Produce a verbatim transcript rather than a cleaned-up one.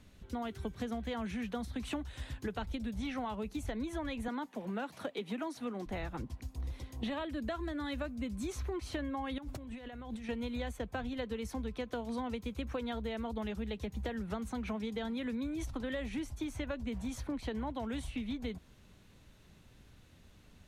Être présenté à un juge d'instruction. Le parquet de Dijon a requis sa mise en examen pour meurtre et violence volontaire. Gérald Darmanin évoque des dysfonctionnements ayant conduit à la mort du jeune Elias à Paris. L'adolescent de quatorze ans avait été poignardé à mort dans les rues de la capitale le vingt-cinq janvier dernier. Le ministre de la Justice évoque des dysfonctionnements dans le suivi des